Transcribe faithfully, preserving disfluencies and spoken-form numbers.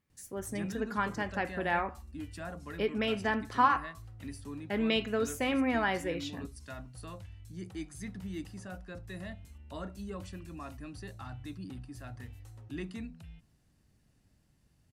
listening to the content I put out, it made them pop and make those same realizations. ये exit भी एक ही साथ करते हैं और ई ऑक्शन के माध्यम से आते भी एक ही साथ है, लेकिन